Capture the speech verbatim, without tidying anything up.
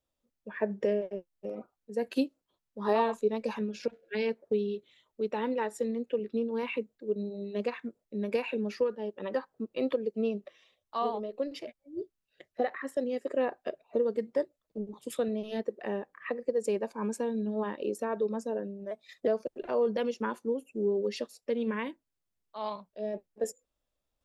وحد ذكي، وهيعرف ينجح المشروع معاك وي... ويتعامل على أساس إن انتوا الاتنين واحد، والنجاح النجاح المشروع ده هيبقى نجاحكم انتوا الاتنين، وإن اه ما يكونش أناني. فلا، حاسة إن هي فكرة حلوة جدا، وخصوصا إن هي تبقى حاجة كده زي دفعة، مثلا إن هو يساعده، مثلا لو في الأول ده مش معاه فلوس و- والشخص التاني معاه. اه. آه، بس